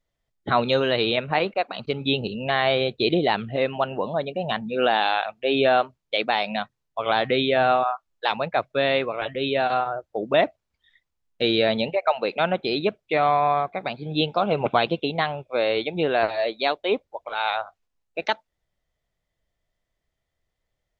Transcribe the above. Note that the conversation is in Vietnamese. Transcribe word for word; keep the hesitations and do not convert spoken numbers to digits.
Hầu như là thì em thấy các bạn sinh viên hiện nay chỉ đi làm thêm quanh quẩn ở những cái ngành như là đi ờ, chạy bàn nè, hoặc là đi ờ, làm quán cà phê, hoặc là đi ờ, phụ bếp. Thì ờ, những cái công việc đó nó chỉ giúp cho các bạn sinh viên có thêm một vài cái kỹ năng về giống như là giao tiếp, hoặc là cái cách